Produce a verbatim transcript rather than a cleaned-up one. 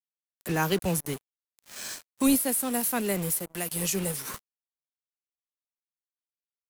La réponse D. Oui, ça sent la fin de l'année, cette blague, je l'avoue.